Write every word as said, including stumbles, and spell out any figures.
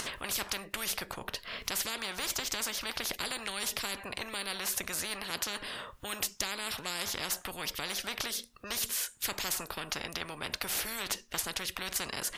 Und ich habe dann durchgeguckt. Das war mir wichtig, dass ich wirklich alle Neuigkeiten in meiner Liste gesehen hatte und danach war ich erst beruhigt, weil ich wirklich nichts verpassen konnte in dem Moment, gefühlt, was natürlich Blödsinn ist.